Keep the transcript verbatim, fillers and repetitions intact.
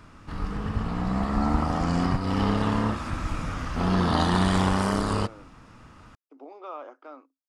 뭔가 약간